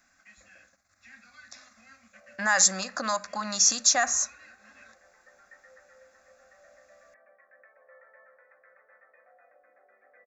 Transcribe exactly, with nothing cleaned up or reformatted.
Нажми кнопку «Не сейчас».